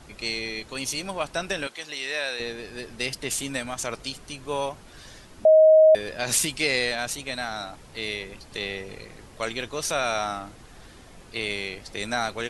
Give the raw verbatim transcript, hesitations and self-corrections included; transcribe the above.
que coincidimos bastante en lo que es la idea de, de, de este cine más artístico. Así que, así que nada, eh, este, cualquier cosa, eh, este, nada, cualquier